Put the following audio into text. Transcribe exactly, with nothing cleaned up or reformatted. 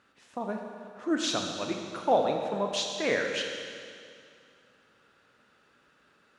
I thought I heard somebody calling from upstairs.